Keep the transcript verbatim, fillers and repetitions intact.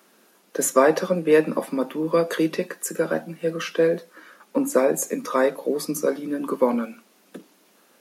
Des Weiteren werden auf Madura Kretek-Zigaretten hergestellt und Salz in drei großen Salinen gewonnen.